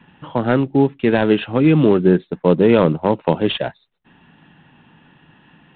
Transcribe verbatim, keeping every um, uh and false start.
خواهند گفت که روش‌های مورد استفاده آنها فاحش است.